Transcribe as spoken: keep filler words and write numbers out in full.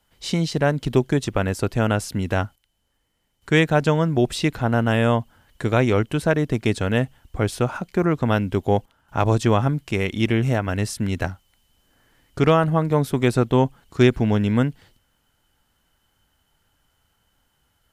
신실한 기독교 집안에서 태어났습니다. 그의 가정은 몹시 가난하여 그가 열두 살이 되기 전에 벌써 학교를 그만두고 아버지와 함께 일을 해야만 했습니다. 그러한 환경 속에서도 그의 부모님은